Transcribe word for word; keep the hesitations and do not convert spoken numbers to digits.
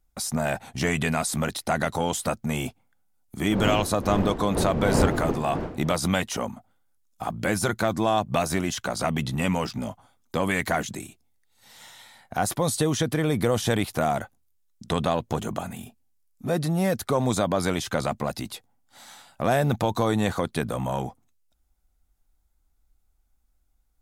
Jasné, že ide na smrť tak ako ostatní. Vybral sa tam dokonca bez zrkadla, iba s mečom. A bez zrkadla baziliška zabiť nemožno, to vie každý. Aspoň ste ušetrili groše, Richtár, dodal poďobaný. Veď niet komu za baziliška zaplatiť. Len pokojne choďte domov.